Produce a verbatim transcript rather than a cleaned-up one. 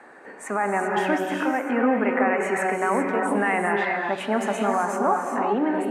С вами Анна Шустикова и рубрика о российской науке «Знай наше». Начнем с основы основ, а именно